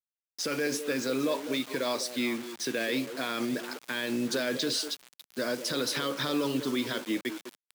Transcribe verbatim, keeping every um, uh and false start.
So there's there's a lot we could ask you today, um, and uh, just uh, tell us how, how long do we have you?